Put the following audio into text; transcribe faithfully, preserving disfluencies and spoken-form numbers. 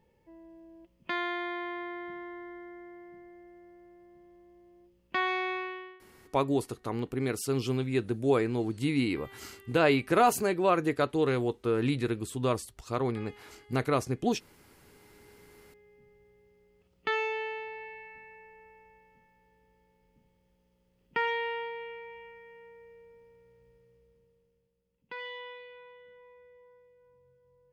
погостах, там, например, Сен-Женевье-де-Буа и Ново-Дивеево. Да, и Красная гвардия, которая, вот, лидеры государства похоронены на Красной площади.